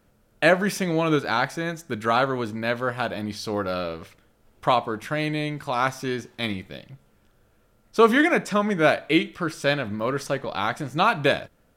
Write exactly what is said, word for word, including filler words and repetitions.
every single one of those accidents, the driver was never had any sort of proper training, classes, anything. So if you're going to tell me that eight percent of motorcycle accidents, not death,